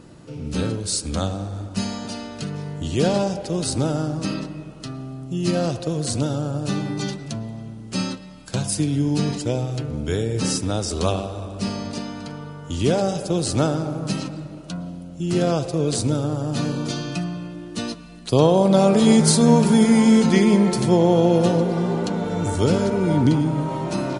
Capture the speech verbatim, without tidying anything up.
Весна, я то знам, ja to znam, kad si ljuta, besna, zla. Ja to znam, ja to znam, to na licu vidim tvoj, veruj mi,